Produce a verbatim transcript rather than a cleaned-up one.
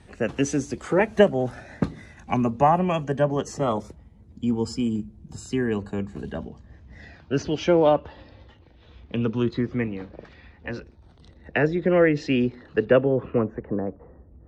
that this is the correct double. On the bottom of the double itself, you will see the serial code for the double. This will show up in the Bluetooth menu. As, as you can already see, the double wants to connect